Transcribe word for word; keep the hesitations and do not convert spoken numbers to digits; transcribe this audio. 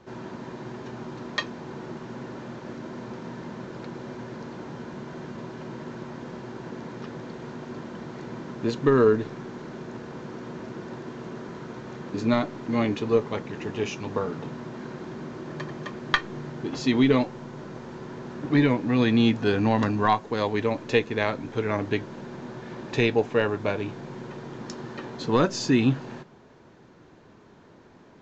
This bird is not going to look like your traditional bird. But you see, we don't we don't really need the Norman Rockwell. We don't take it out and put it on a big table for everybody. So let's see